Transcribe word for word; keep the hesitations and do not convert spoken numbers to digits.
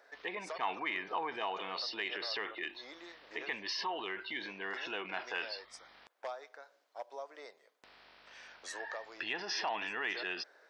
They can come with or without an oscillator circuit. They can be soldered using the reflow method. Piezo sound generators